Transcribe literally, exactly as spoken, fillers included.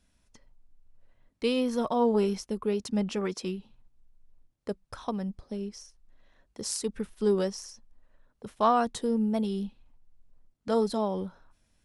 These are always the great majority, the commonplace, the superfluous, the far too many, those all